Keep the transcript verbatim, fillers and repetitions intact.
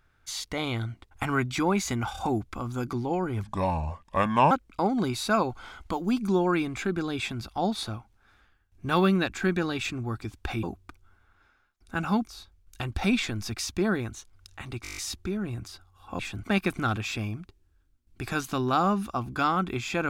Stand and rejoice in hope of the glory of God. And not, not only so, but we glory in tribulations also, knowing that tribulation worketh patience, and hopes, and patience experience, and experience hope maketh not ashamed, because the love of God is shed